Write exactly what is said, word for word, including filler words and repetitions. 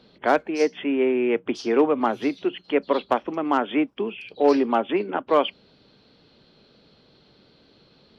κάτι έτσι επιχειρούμε μαζί τους και προσπαθούμε μαζί τους, όλοι μαζί, να προσπαθούμε